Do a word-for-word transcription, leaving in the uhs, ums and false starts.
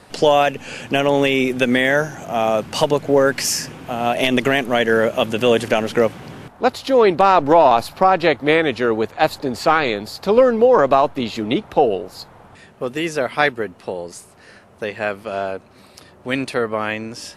Applaud not only the mayor, uh, Public Works, uh, and the grant writer of the Village of Downers Grove. Let's join Bob Ross, project manager with Efston Science, to learn more about these unique poles. Well, these are hybrid poles. They have uh, wind turbines